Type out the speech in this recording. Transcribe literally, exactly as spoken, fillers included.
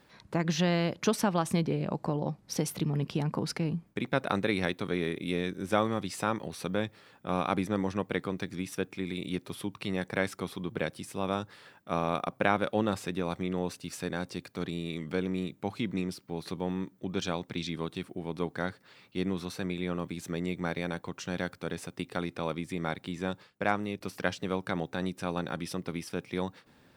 Takže čo sa vlastne deje okolo sestry Moniky Jankovskej? Prípad Andreji Hajtovej je, je zaujímavý sám o sebe. Aby sme možno pre kontext vysvetlili, je to súdkyňa Krajského súdu Bratislava a práve ona sedela v minulosti v Senáte, ktorý veľmi pochybným spôsobom udržal pri živote v úvodzovkách jednu z osem miliónových zmeniek Mariana Kočnera, ktoré sa týkali televízie Markíza. Právne je to strašne veľká motanica, len aby som to vysvetlil.